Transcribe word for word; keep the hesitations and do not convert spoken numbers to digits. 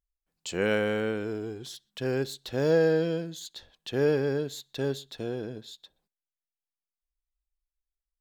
Test, test, test, test, test, test.